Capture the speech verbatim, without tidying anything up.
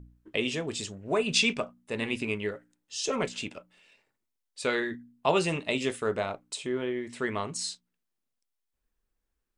Asia, which is way cheaper than anything in Europe. So much cheaper. So I was in Asia for about two, three months.